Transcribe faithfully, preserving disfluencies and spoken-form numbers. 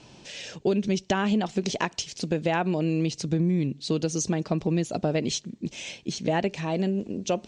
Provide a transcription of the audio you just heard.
und mich dahin auch wirklich aktiv zu bewerben und mich zu bemühen. So, das ist mein Kompromiss. Aber wenn ich, ich werde keinen Job